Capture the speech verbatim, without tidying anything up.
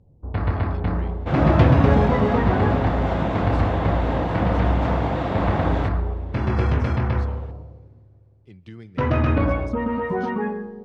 In doing that,